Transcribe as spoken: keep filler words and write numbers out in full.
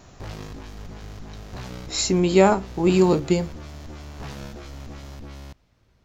семья уиллоби